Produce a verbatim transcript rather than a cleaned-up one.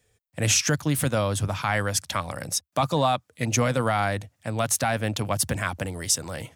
and is strictly for those with a high risk tolerance. Buckle up, enjoy the ride, and let's dive into what's been happening recently.